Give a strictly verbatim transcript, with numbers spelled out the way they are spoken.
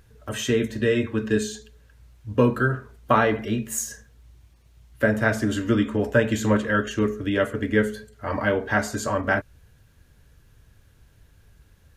I've shaved today with this Boker five eighths. Fantastic. It was really cool. Thank you so much, Eric Stewart, for the uh, for the gift. Um, I will pass this on back.